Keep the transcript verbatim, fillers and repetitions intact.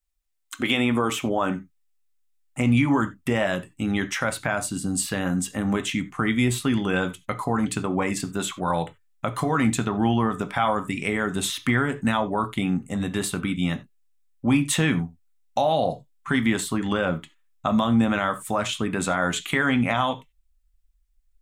beginning in verse one. And you were dead in your trespasses and sins, in which you previously lived according to the ways of this world, according to the ruler of the power of the air, the spirit now working in the disobedient. We too, all previously lived among them in our fleshly desires, carrying out